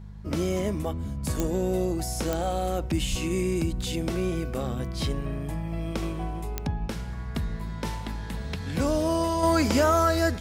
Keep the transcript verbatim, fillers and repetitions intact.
Nie ma co zabiesić mi bacin Lo ya ya